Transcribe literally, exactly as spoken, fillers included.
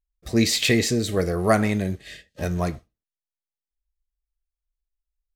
police chases where they're running and, and like